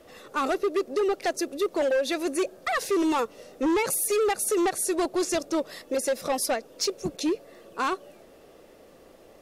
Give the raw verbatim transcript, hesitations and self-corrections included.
en République démocratique du Congo. Je vous dis infiniment merci, merci, merci beaucoup, surtout M. François Tshipuki. Hein?